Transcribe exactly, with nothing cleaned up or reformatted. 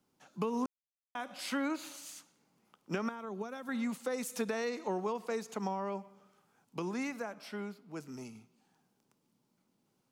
Believe that truth, no matter whatever you face today or will face tomorrow. Believe that truth with me.